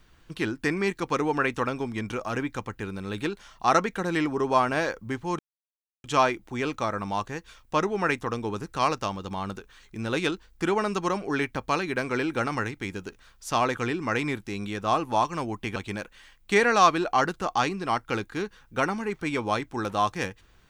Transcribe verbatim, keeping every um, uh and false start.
தென்மேற்கு பருவமழை தொடங்கும் என்று அறிவிக்கப்பட்டிருந்த நிலையில் அரபிக்கடலில் உருவான பிபோர்ஜாய் புயல் காரணமாக பருவமழை தொடங்குவது காலதாமதமானது. இந்நிலையில் திருவனந்தபுரம் உள்ளிட்ட பல இடங்களில் கனமழை பெய்தது. சாலைகளில் மழைநீர் தேங்கியதால் வாகன ஓட்டிகள். கேரளாவில் அடுத்த ஐந்து நாட்களுக்கு கனமழை பெய்ய வாய்ப்புள்ளதாக